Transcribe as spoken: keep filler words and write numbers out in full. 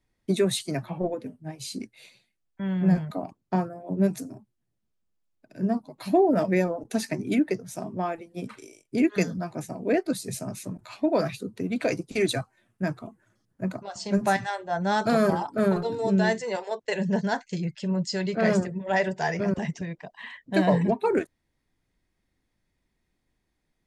非常識な過保護でもないし、うん。なんか、あの、なんつうの、なんか過保護な親は確かにいるけどさ、周りに。いるけど、うん。なんかさ、親としてさ、その過保護な人って理解できるじゃん。なんか、なんか、まあ心なんつう配なんだなとの、か、うん、子供をうん、うん、大事に思ってるんだなっていう気持ちを理解してうん、もらえるとありがたうん。いというか。うてか、わん。かる